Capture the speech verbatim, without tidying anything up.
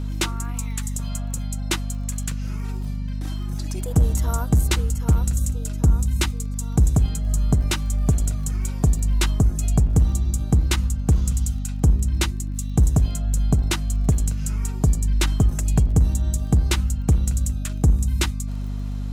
Detox, detox, detox, detox.